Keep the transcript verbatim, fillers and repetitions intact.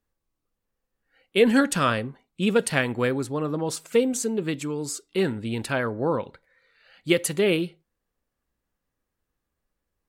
In her time, Eva Tanguay was one of the most famous individuals in the entire world. Yet today,